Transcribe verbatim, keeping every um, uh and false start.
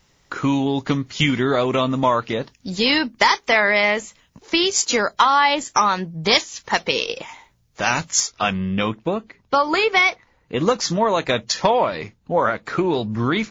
cool computer out on the market? You bet there is. Feast your eyes on this puppy. That's a notebook? Believe it. It looks more like a toy or a cool briefcase.